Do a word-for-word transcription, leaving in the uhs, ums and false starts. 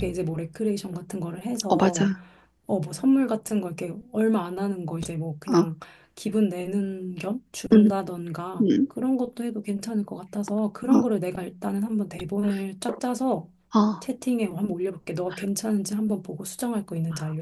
이제 뭐 레크레이션 같은 거를 어, 해서 맞아. 어 뭐 선물 같은 거 이렇게 얼마 안 하는 거 이제 뭐 어, 그냥 기분 내는 겸 응, 준다던가 응, 그런 것도 해도 괜찮을 것 같아서 그런 어, 거를 내가 일단은 한번 대본을 쫙 짜서 어. 채팅에 한번 올려볼게. 너가 괜찮은지 한번 보고 수정할 거 있는지 알려.